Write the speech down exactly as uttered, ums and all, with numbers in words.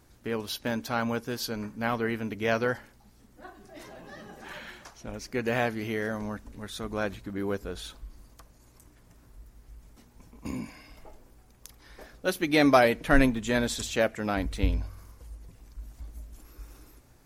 be able to spend time with us, and now they're even together. So it's good to have you here, and we're we're so glad you could be with us. Let's begin by turning to Genesis chapter nineteen.